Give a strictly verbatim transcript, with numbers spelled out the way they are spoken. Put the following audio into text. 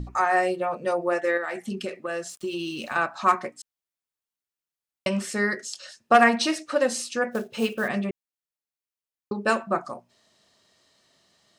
I don't know whether, I think it was the uh, pocket inserts, but I just put a strip of paper under the belt buckle.